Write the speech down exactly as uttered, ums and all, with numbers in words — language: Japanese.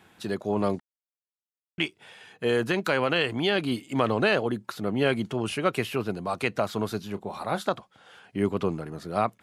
ちで江南、えー、前回はね宮城今のねオリックスの宮城投手が決勝戦で負けた、その雪辱を晴らしたということになりますが、